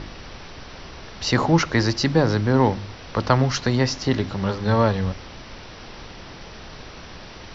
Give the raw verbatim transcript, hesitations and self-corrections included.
Психушкой за тебя заберу, потому что я с телеком разговариваю.